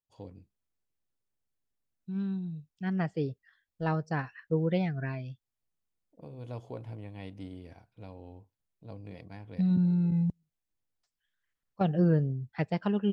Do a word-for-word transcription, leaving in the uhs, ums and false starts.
คนอืมนั่นน่ะสิเราจะรู้ได้อย่างไรเออเราควรทำยังไงดีอ่ะเราเราเหนื่อยมากเลยอือะมก่อนอื่นหายใจเข้าลึก